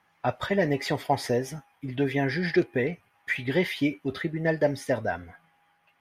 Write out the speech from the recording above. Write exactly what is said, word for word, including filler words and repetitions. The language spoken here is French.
Après l'annexion française, il devient juge de paix, puis greffier au tribunal d'Amsterdam.